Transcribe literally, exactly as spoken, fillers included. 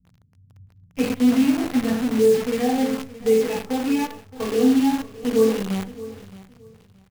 Estudió en las universidades de Cracovia, Colonia y Bolonia.